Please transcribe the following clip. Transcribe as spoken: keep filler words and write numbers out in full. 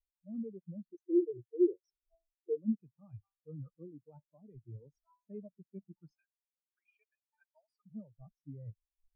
Now made its most sustainable materials. For a limited time, during our early Black Friday deals, save up to fifty percent. Free shipping at awesome hill dot c a.